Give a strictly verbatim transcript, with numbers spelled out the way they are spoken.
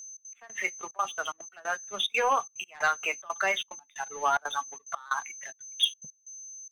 s'han fet propostes amb un pla d'actuació i ara el que toca és començar-lo a desenvolupar entre tots.